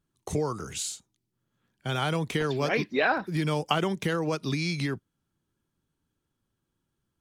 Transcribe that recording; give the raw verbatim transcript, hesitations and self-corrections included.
quarters. And I don't care what, right, yeah. you know, I don't care what league you're